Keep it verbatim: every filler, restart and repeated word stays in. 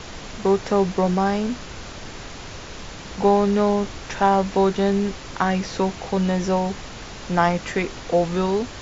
rotobromine, gontravogen, isoconazole nitrate ovule,